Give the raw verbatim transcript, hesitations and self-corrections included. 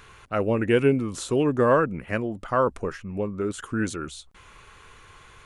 I want to get into the Solar Guard and handle the power push in one of those cruisers.